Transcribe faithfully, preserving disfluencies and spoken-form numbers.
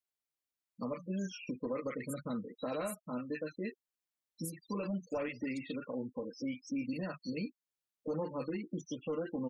আমাদের শুক্রবার বা এখানে সানডে, তারা সানডেটাকে পিসফুল এবং কোয়াইট ডে হিসেবে কাউন্ট করে। এই এই দিনে আপনি কোনোভাবেই উচ্চস্বরে কোনো